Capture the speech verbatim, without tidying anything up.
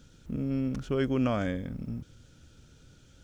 ช่วยกูหน่อย